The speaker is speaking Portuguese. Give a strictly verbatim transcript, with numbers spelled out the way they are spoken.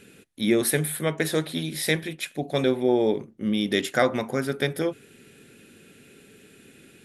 E eu sempre fui uma pessoa que sempre, tipo, quando eu vou me dedicar a alguma coisa, eu tento